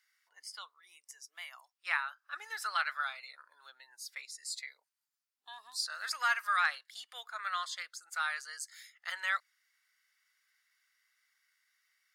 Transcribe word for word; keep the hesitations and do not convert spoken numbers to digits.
it still reads as male. Yeah. I mean, there's a lot of variety in, in women's faces, too. Mm-hmm. So there's a lot of variety. People come in all shapes and sizes, and they're